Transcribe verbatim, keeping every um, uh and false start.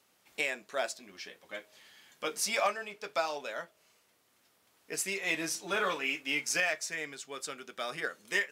and pressed into a shape, okay? But see underneath the bell there, it's the, it is literally the exact same as what's under the bell here. There,